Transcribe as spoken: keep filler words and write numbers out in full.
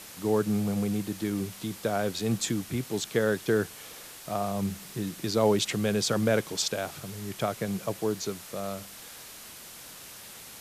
Gordon, when we need to do deep dives into people's character, um, is, is always tremendous. Our medical staff, I mean, you're talking upwards of uh,